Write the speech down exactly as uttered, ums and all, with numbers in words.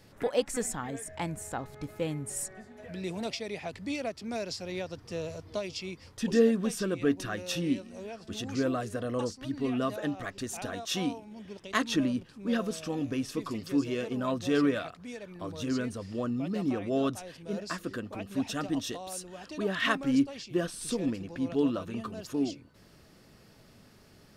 for exercise and self-defense. Today we celebrate Tai Chi. We should realize that a lot of people love and practice Tai Chi. Actually, we have a strong base for Kung Fu here in Algeria. Algerians have won many awards in African Kung Fu championships. We are happy there are so many people loving Kung Fu.